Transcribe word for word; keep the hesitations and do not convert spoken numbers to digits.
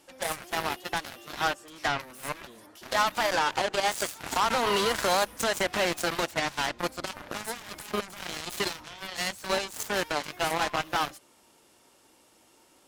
两千瓦最大扭矩，二十一点五牛米，标配了 A B S， 滑动离合这些配置目前还不知道。延续了 R S V 四的一个外观造型。